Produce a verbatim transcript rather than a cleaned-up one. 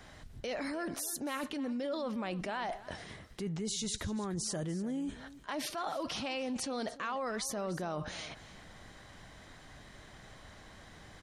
It hurts smack in the middle of my gut. Did this just come on suddenly? I felt okay until an hour or so ago.